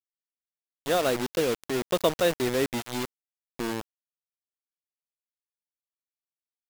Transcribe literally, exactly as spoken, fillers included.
ya like return your tray because sometimes they very busy to